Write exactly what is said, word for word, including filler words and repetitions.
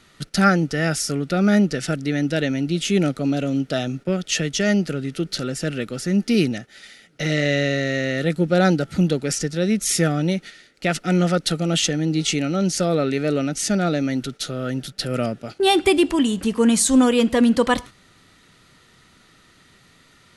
L'importante è assolutamente far diventare Mendicino come era un tempo, cioè centro di tutte le serre cosentine, e recuperando appunto queste tradizioni che hanno fatto conoscere Mendicino non solo a livello nazionale ma in, tutto, in tutta Europa. Niente di politico, nessun orientamento partitico.